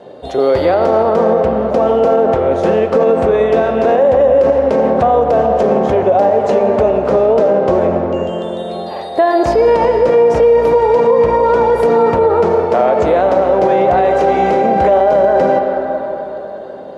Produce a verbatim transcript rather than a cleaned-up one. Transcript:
这样欢乐的时刻虽然美好，但真实的爱情更可贵。但愿幸福我所过，大家为爱情感